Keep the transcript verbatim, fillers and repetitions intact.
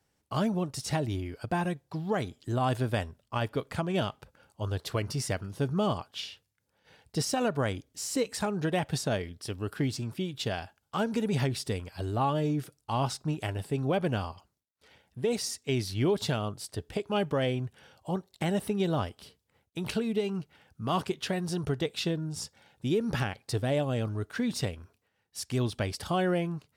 I want to tell you about a great live event I've got coming up on the twenty-seventh of March. To celebrate six hundred episodes of Recruiting Future, I'm going to be hosting a live Ask Me Anything webinar. This is your chance to pick my brain on anything you like, including market trends and predictions, the impact of A I on recruiting, skills-based hiring,